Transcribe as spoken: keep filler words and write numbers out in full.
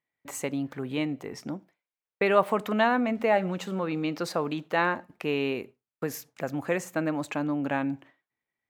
ser incluyentes, ¿no? Pero afortunadamente hay muchos movimientos ahorita que pues las mujeres están demostrando un gran